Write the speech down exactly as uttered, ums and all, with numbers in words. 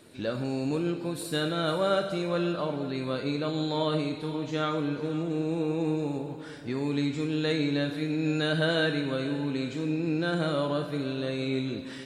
له ملك السماوات والأرض وإلى الله ترجع الأمور يولج الليل في النهار ويولج النهار في الليل